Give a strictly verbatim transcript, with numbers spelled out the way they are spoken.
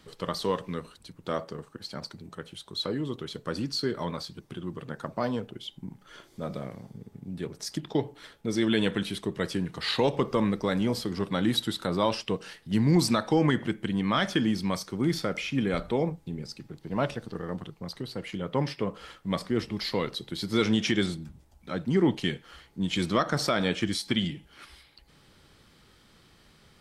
второсортных депутатов Христианско-демократического союза, то есть оппозиции, а у нас идет предвыборная кампания, то есть надо делать скидку на заявление политического противника, шепотом наклонился к журналисту и сказал, что ему знакомые предприниматели из Москвы сообщили о том, немецкие предприниматели, которые работают в Москве, сообщили о том, что в Москве ждут Шольца. То есть это даже не через одни руки, не через два касания, а через три.